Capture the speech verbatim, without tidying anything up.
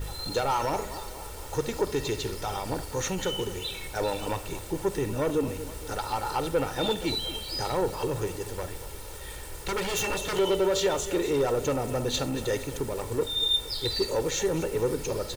যারা আমার ক্ষতি করতে চেয়েছিল তারা আমার প্রশংসা করবে এবং আমাকে কুপথে নেওয়ার জন্য তারা আর আসবে না, এমনকি তারাও ভালো হয়ে যেতে পারে। তবে এই সমস্ত জগতবাসী, আজকের এই আলোচনা আপনাদের সামনে যাই কিছু বলা হলো, এতে অবশ্যই আমরা এভাবে চলা